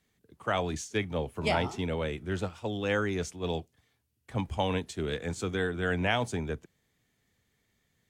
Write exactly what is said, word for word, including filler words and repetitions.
Crowley Signal from yeah. nineteen oh eight. There's a hilarious little component to it. And so they're they're announcing that